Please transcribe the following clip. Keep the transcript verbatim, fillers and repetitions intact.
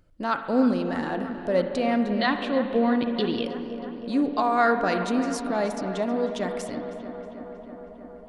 Not only mad, but a damned natural-born idiot. You are, by Jesus Christ and General Jackson.